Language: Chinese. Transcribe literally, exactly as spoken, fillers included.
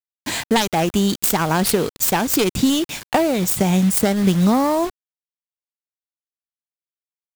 赖台的小老鼠小雪 T 二三三零哦。